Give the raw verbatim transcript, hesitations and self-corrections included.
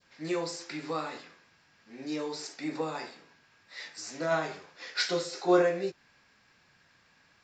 Не успеваю, не успеваю. Знаю, что скоро метель.